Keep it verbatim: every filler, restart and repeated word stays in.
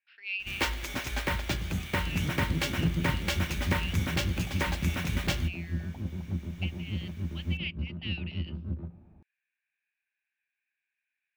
created. And then one thing I did notice